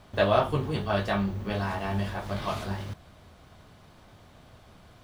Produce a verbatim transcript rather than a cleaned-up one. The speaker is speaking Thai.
แต่ว่าคุณผู้หญิงพอจะจำเวลาได้ไหมครับว่าถอดอะไร